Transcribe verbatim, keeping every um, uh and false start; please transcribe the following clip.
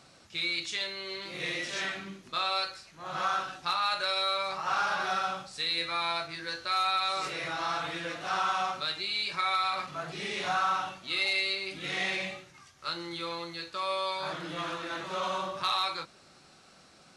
Kechin, Kechin, Mat, Mat, Pada, Pada, Seva Bhirata, Seva Bhirata, Badiha, Badiha, Ye, Ye, Anyonyato, Anyonyato, Bhaga.